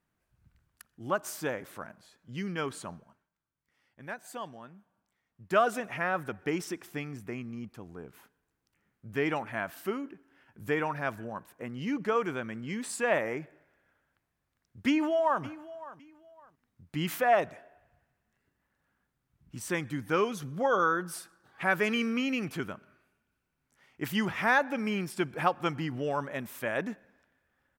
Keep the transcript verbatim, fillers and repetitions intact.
Let's say, friends, you know someone, and that someone doesn't have the basic things they need to live. They don't have food, they don't have warmth. And you go to them and you say, be warm, be warm, be warm, be fed. He's saying, do those words have any meaning to them? If you had the means to help them be warm and fed,